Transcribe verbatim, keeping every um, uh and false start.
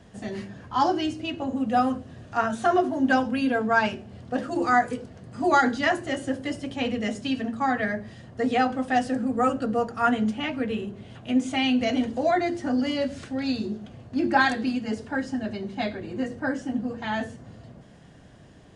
And all of these people who don't, uh, some of whom don't read or write, but who are who are just as sophisticated as Stephen Carter, the Yale professor who wrote the book On Integrity, in saying that in order to live free, you've got to be this person of integrity, this person who has